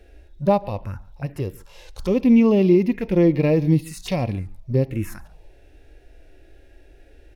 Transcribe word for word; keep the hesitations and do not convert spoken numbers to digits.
Да, папа. Отец. Кто эта милая леди, которая играет вместе с Чарли? Беатриса.